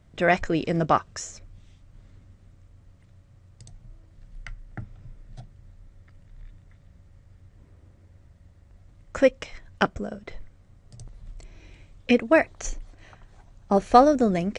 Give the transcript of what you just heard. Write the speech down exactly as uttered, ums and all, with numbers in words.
directly in the box. Click Upload. It worked. I'll follow the link